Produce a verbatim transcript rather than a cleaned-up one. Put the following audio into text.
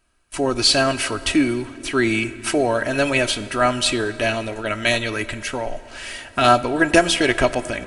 for the sound for two, three, four, and then we have some drums here down that we're going to manually control. Uh, but we're going to demonstrate a couple things.